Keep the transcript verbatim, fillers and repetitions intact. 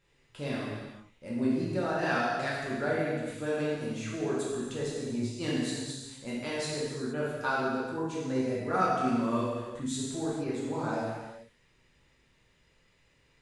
County, and when he got out, after writing to Fleming and Schwartz protesting his innocence and asking for enough out of the fortune they had robbed him of to support his wife,